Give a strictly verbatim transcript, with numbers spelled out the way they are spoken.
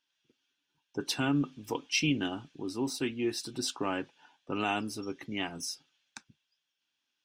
The term "votchina" was also used to describe the lands of a knyaz.